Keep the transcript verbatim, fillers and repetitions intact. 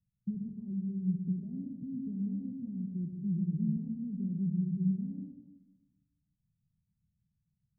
متعین شدن این جهان چند قطبی، یعنی این نظم جدید می‌بینن